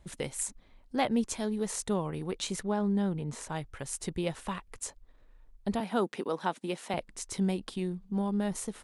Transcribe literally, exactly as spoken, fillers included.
of this, let me tell you a story which is well known in Cyprus to be a fact, and I hope it will have the effect to make you more merciful.